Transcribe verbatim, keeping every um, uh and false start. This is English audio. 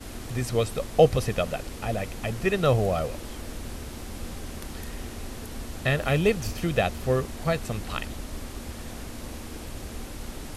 this was the opposite of that. I like I didn't know who I was. And I lived through that for quite some time.